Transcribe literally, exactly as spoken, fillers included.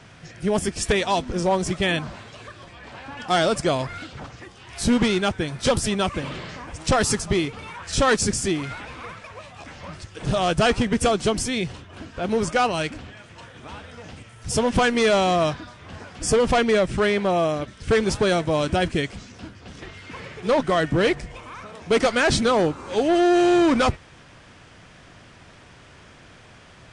He wants to stay up as long as he can. All right, let's go. two B, nothing. Jump C, nothing. Charge six B. Charge six C. Uh, dive kick beats out jump C. That move is godlike. Someone find me a, someone find me a frame, uh, frame display of uh, dive kick. No guard break. Wake up mash? No. Ooh, nothing.